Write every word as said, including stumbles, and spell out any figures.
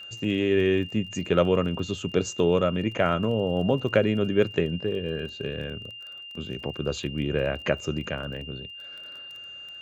Questi tizi che lavorano in questo superstore americano, molto carino, divertente, se così proprio da seguire a cazzo di cane, così.